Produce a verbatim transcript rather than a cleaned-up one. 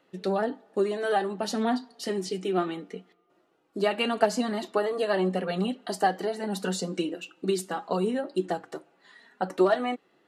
virtual, pudiendo dar un paso más sensitivamente, ya que en ocasiones pueden llegar a intervenir hasta tres de nuestros sentidos: vista, oído y tacto. Actualmente